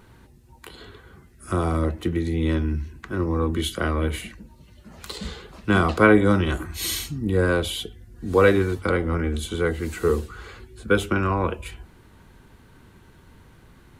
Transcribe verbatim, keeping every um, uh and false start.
uh, to be the in and what will be stylish. Now, Patagonia. Yes, what I did with Patagonia, this is actually true. It's the best of my knowledge.